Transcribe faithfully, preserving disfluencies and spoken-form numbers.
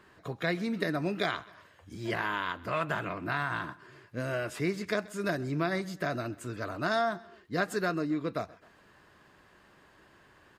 国会議員みたいなもんか。いやー、どうだろうな。うん、政治家っつうのは二枚舌なんつうからな。奴らの言うことは